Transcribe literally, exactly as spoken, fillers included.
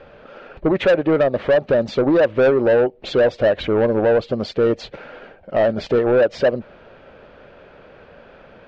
But we try to do it on the front end, so we have very low sales tax here, one of the lowest in the states. Uh, in the state, we're at seven.